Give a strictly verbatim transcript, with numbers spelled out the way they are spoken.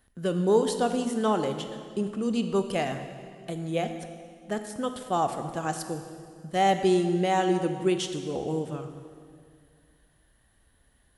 The most of his knowledge included Beaucaire, and yet that's not far from Tarascon, there being merely the bridge to go over.